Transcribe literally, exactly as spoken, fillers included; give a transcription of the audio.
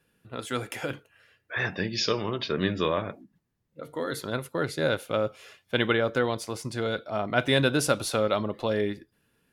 That was really good. Man, thank you so much. That means a lot. Of course, man. Of course. Yeah. If uh, if anybody out there wants to listen to it, um, at the end of this episode, I'm going to play